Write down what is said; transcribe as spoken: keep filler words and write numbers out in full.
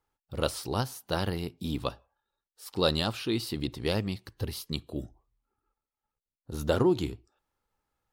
росла старая ива, склонявшаяся ветвями к тростнику. С дороги